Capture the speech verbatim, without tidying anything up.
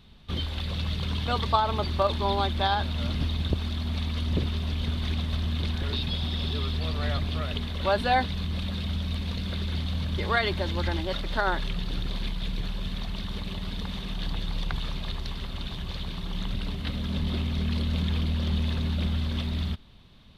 Feel the bottom of the boat going like that? Uh-huh. There was one right out front. Was there? Get ready because we're going to hit the current.